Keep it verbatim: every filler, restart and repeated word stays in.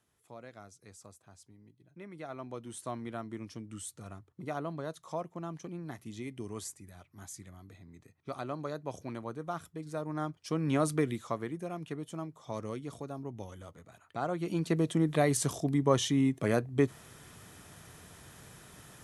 فارغ از احساس تصمیم میگیرن. نمیگه الان با دوستان میرم بیرون چون دوست دارم، میگه الان باید کار کنم چون این نتیجه درستی در مسیر من بهم میده، یا الان باید با خانواده وقت بگذرونم چون نیاز به ریکاوری دارم که بتونم کارایی خودم رو بالا ببرم. برای اینکه بتونید رئیس خوبی باشید باید به